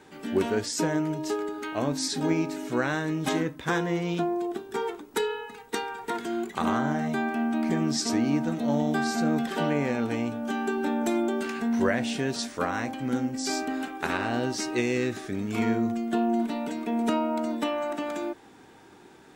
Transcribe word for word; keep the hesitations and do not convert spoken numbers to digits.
with a scent of sweet frangipani. I can see them all so clearly, precious fragments as if new.